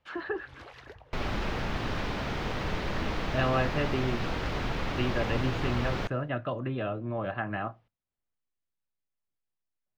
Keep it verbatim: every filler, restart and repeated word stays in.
Eo ơi, thế đi đi đợt đấy đi sinh đâu, sớm nhà cậu đi ở ngồi ở hàng nào?